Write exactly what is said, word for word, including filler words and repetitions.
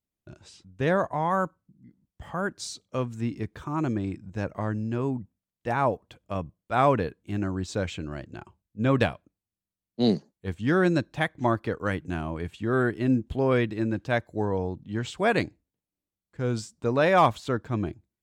There are parts of the economy that are no doubt about it in a recession right now. No doubt. Mm. If you're in the tech market right now, if you're employed in the tech world, you're sweating because the layoffs are coming.